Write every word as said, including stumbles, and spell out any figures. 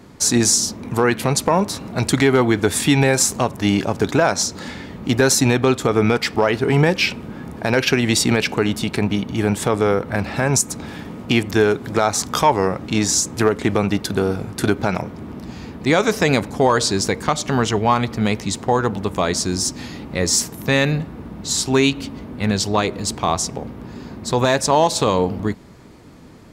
This is very transparent, and together with the thinness of the, of the glass, it does enable to have a much brighter image. And actually this image quality can be even further enhanced if the glass cover is directly bonded to the, to the panel. The other thing, of course, is that customers are wanting to make these portable devices as thin, sleek, and as light as possible. So that's also